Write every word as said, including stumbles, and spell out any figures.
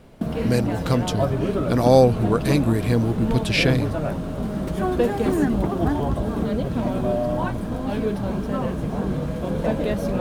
Men will come to him, and all who are angry at him will be put to shame.